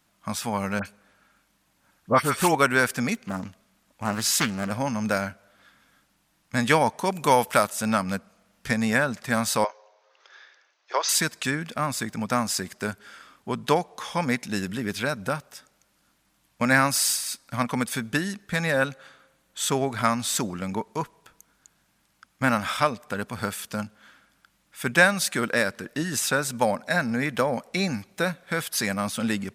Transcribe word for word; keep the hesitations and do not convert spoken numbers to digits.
Han svarade: varför frågar du efter mitt namn? Och han välsignade honom där. Men Jakob gav platsen namnet Peniel till han sa: jag har sett Gud ansikte mot ansikte, och dock har mitt liv blivit räddat. Och när han, han kommit förbi Peniel såg han solen gå upp, men han haltade på höften. För den skull äter Israels barn ännu idag inte höftsenan som ligger